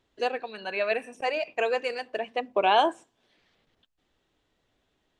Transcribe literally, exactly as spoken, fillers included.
te recomendaría ver esa serie. Creo que tiene tres temporadas.